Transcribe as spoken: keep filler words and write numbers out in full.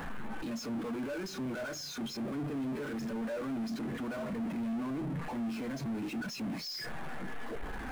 Las autoridades húngaras subsecuentemente restauraron la estructura aparente del nodo con ligeras modificaciones.